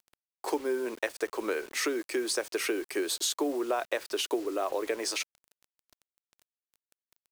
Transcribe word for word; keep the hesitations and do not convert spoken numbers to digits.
kommun efter kommun, sjukhus efter sjukhus, skola efter skola, organisation